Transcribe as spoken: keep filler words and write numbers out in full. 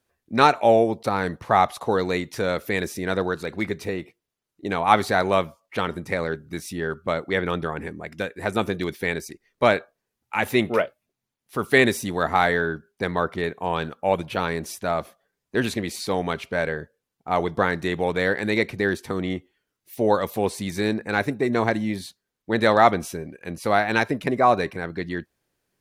not all time props correlate to fantasy. In other words, like we could take, you know, obviously I love Jonathan Taylor this year, but we have an under on him. Like that has nothing to do with fantasy. But I think right. for fantasy, we're higher than market on all the Giants stuff. They're just going to be so much better uh, with Brian Daboll there. And they get Kadarius Toney for a full season. And I think they know how to use Wan'Dale Robinson. And so I, and I think Kenny Golladay can have a good year.